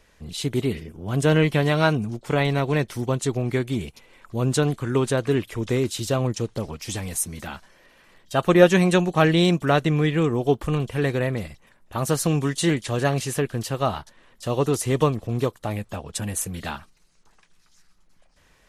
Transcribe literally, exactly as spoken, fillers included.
십일일 원전을 겨냥한 우크라이나군의 두 번째 공격이 원전 근로자들 교대에 지장을 줬다고 주장했습니다. 자포리아주 행정부 관리인 블라디미르 로고프는 텔레그램에 방사성 물질 저장시설 근처가 적어도 세 번 공격당했다고 전했습니다.